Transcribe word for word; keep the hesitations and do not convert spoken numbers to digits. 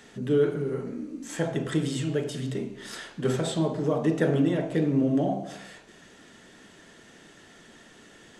de euh, faire des prévisions d'activité, de façon à pouvoir déterminer à quel moment